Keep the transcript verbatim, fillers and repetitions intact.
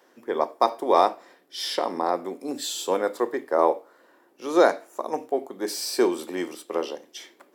pela Patuá, chamado Insônia Tropical. José, fala um pouco desses seus livros pra gente.